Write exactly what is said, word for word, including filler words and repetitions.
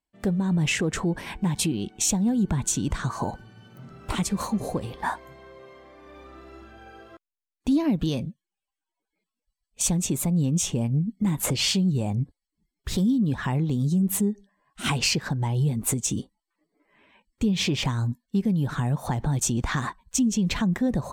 跟妈妈说出那句想要一把吉他后，他就后悔了。第二遍，想起三年前那次失言，平易女孩林英姿还是很埋怨自己。电视上一个女孩怀抱吉他静静唱歌的画